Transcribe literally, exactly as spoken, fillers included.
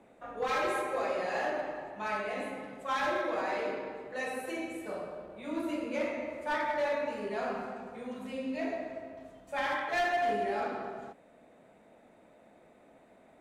y square minus five y plus six using a factor theorem. Using a factor theorem,